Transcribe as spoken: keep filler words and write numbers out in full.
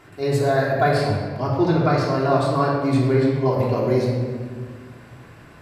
is a bass line. I pulled in a bass line last night using Reason. A lot of you got Reason.